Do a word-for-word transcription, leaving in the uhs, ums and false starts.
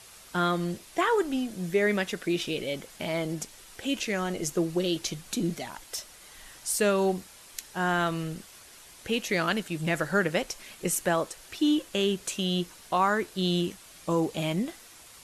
um, that would be very much appreciated. And Patreon is the way to do that. So um, Patreon, if you've never heard of it, is spelled P A T R E O N.